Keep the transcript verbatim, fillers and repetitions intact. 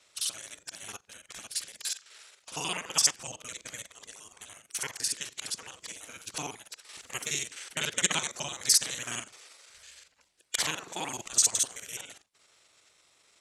så är det den här plötsligt har en massa problem med att faktiskt lyckas med någonting överhuvudtaget. Men vi väldigt mycket av vi skriver kan vara hoppas vad som vi vill.